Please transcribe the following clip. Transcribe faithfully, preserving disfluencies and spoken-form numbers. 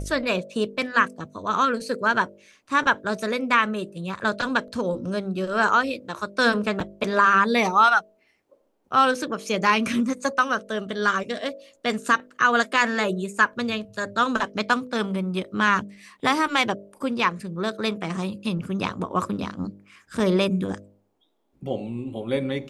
ส่วนใหญ่พีเป็นหลักอะเพราะว่าอ้อรู้สึกว่าแบบถ้าแบบเราจะเล่นดาเมจอย่างเงี้ยเราต้องแบบโถมเงินเยอะอะอ้อเห็นแต่เขาเติมกันแบบเป็นล้านเลยอะอ้อแบบอ้อรู้สึกแบบเสียดายเงินถ้าจะต้องแบบเติมเป็นล้านก็เอ้ยเป็นซับเอาละกันอะไรอย่างงี้ซับมันยังจะต้องแบบไม่ต้องเติมเงินเยอะมากแล้วทำไมแบบคุณหยางถึงเลิกเล่นไปคะเห็นคุณหยางบอกว่าคุณหยางเคยเล่นด้วยผมผมเล่นไม่